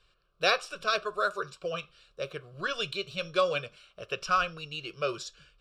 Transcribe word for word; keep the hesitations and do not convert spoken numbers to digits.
That's the type of reference point that could really get him going at the time we need it most.